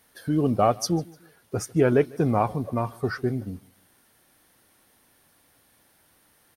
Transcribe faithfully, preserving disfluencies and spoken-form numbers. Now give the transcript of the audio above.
führen dazu, dass Dialekte nach und nach verschwinden.